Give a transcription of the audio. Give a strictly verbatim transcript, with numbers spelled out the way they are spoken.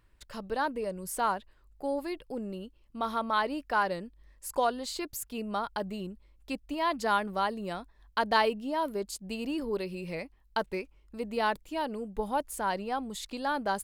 ਖ਼ਬਰਾਂ ਦੇ ਅਨੁਸਾਰ ਕੋਵਿਡ ਉੱਨੀ ਮਹਾਮਾਰੀ ਕਾਰਨ ਸਕਾਲਰਸ਼ਿਪ ਸਕੀਮਾਂ ਅਧੀਨ ਕੀਤੀਆਂ ਜਾਣ ਵਾਲੀਆਂ ਅਦਾਇਗੀਆਂ ਵਿੱਚ ਦੇਰੀ ਹੋ ਰਹੀ ਹੈ ਅਤੇ ਵਿਦਿਆਰਥੀਆਂ ਨੂੰ ਬਹੁਤ ਸਾਰੀਆਂ ਮੁਸ਼ਕਿਲਾਂ ਦਾ